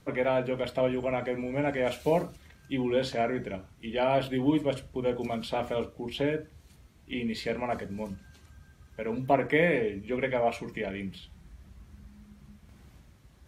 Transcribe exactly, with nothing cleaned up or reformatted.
que era el joc que estava jugant en aquell moment, aquell esport, i voler ser àrbitre. I ja als divuit vaig poder començar a fer el curset i iniciar-me en aquest món. Però un per què jo crec que va sortir a dins.